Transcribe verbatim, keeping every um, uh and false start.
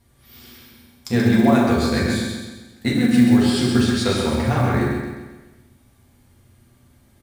You know, you want those things. Even if you were super successful in comedy,